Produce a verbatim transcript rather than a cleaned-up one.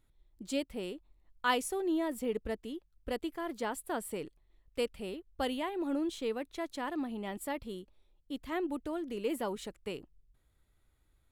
जेथे आयसोनियाझिडप्रती प्रतिकार जास्त असेल तेथे पर्याय म्हणून शेवटच्या चार महिन्यांसाठी इथॅम्बुटोल दिले जाऊ शकते.